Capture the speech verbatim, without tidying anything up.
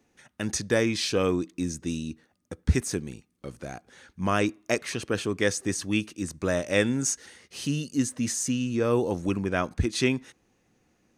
And today's show is the epitome of that. My extra special guest this week is Blair Enns. He is the C E O of Win Without Pitching.